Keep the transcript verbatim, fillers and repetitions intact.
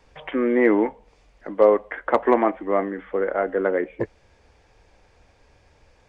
New about a couple of months ago আমি ফরে আগে লাগাইছি